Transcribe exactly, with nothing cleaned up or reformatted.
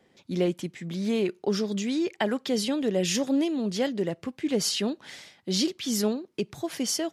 Il a été publié aujourd'hui à l'occasion de la Journée mondiale de la population. Gilles Pizon est professeur